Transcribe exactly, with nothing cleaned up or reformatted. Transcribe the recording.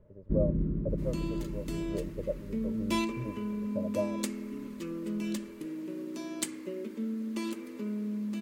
as well, for the purposes of what we've written, so that we believe who the Son of God is.